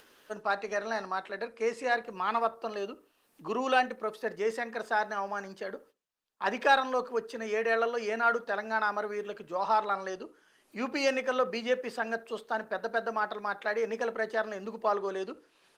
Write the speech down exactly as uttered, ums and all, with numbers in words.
Party కార్యాలయంలో ఆయన మాట్లాడారు. కేసీఆర్కి మానవత్వం లేదు, గురువు లాంటి ప్రొఫెసర్ జయశంకర్ సార్ని అవమానించాడు, అధికారంలోకి వచ్చిన ఏడేళ్లలో ఏనాడు తెలంగాణ అమరవీరులకు జోహార్లు అనలేదు, యూపీ ఎన్నికల్లో బీజేపీ సంగతి చూస్తాను పెద్ద పెద్ద మాటలు మాట్లాడి ఎన్నికల ప్రచారంలో ఎందుకు పాల్గొలేదు,